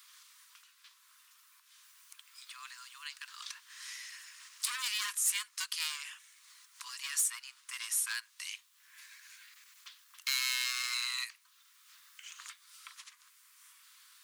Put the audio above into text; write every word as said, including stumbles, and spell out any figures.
Y yo le doy una y pierdo otra. Yo diría, siento que podría ser interesante. Eh...